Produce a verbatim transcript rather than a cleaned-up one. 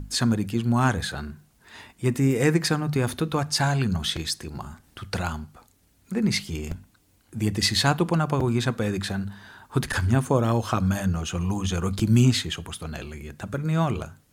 της Αμερικής μου άρεσαν, γιατί έδειξαν ότι αυτό το ατσάλινο σύστημα του Τραμπ δεν ισχύει. Διαιτησίες άτομων απαγωγής απέδειξαν ότι καμιά φορά ο χαμένος, ο loser, ο κοιμήσεις όπως τον έλεγε, τα παίρνει όλα.